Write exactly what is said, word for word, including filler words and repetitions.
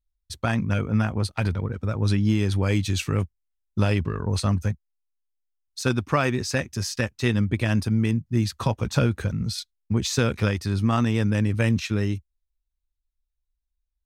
this banknote. And that was, I don't know, whatever that was, a year's wages for a labourer or something. So the private sector stepped in and began to mint these copper tokens, which circulated as money. And then eventually